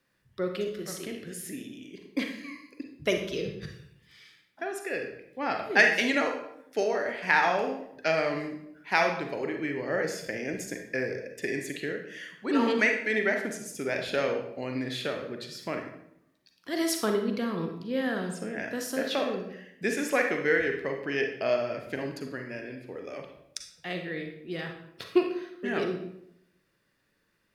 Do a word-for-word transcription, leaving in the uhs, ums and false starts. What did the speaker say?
Broken pussy. Broken pussy. Thank you. That was good. Wow. I, and you know, for how um, how devoted we were as fans to, uh, to Insecure, we don't mm-hmm. make many references to that show on this show, which is funny. That is funny. We don't. Yeah. So yeah, that's so that true. Felt, this is like a very appropriate uh, film to bring that in for, though. I agree. Yeah. we yeah. Can...